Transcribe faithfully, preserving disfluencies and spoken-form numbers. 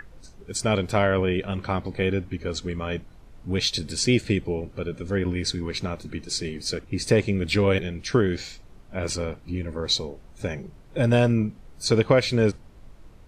it's not entirely uncomplicated because we might wish to deceive people, but at the very least we wish not to be deceived. So he's taking the joy in truth as a universal thing. And then, so the question is,